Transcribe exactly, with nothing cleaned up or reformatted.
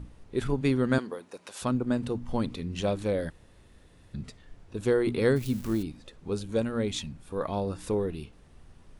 It will be remembered that the fundamental point in Javert, the very air he breathed, was veneration for all authority.